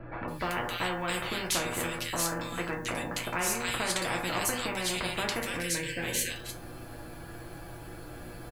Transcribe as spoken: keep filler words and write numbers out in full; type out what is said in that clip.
but I wanted to focus on the good things. So I used COVID as an opportunity to focus on my studies.